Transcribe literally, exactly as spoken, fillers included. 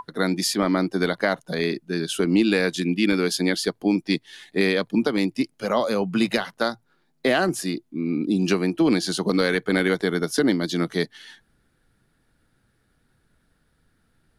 grandissima amante della carta e delle sue mille agendine dove segnarsi appunti e appuntamenti, però è obbligata, e anzi mh, in gioventù, nel senso quando eri appena arrivata in redazione immagino che